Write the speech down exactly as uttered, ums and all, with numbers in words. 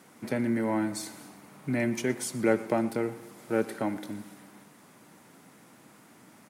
Enemy lines: name checks, Black Panther, Red Hampton.